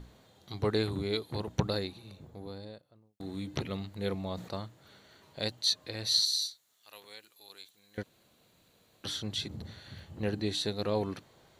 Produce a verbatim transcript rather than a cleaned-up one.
बड़े हुए और पढ़ाई की। वह अनुभवी फिल्म निर्माता एच एस हार्वेल और एक प्रसिद्ध निर्देशक राहुल